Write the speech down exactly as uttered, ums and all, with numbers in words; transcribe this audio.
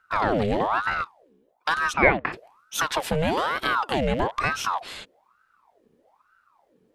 Early in life, it is not such a familiar and amiable person.